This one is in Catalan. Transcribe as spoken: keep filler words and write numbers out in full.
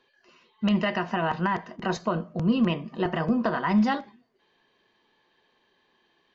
Mentre que fra Bernat respon humilment la pregunta de l'àngel.